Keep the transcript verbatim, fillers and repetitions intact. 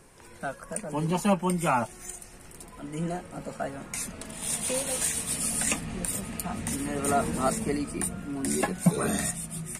পঞ্চাশে পঞ্চাশ দিন না অত খাই না দিনের বেলা ভাত খেয়েছি মন্দিরে